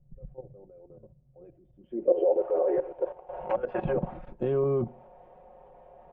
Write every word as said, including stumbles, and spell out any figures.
On est tous touchés par ce genre de conneries. Ouais, c'est sûr. Et euh,